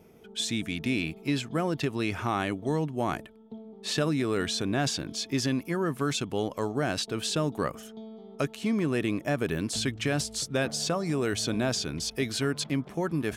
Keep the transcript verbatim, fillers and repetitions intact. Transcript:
C V D is relatively high worldwide. Cellular senescence is an irreversible arrest of cell growth. Accumulating evidence suggests that cellular senescence exerts important effects